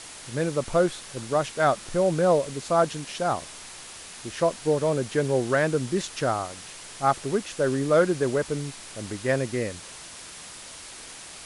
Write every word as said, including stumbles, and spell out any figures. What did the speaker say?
The men of the post had rushed out pell-mell at the sergeant's shout. The shot brought on a general random discharge, after which they reloaded their weapons and began again.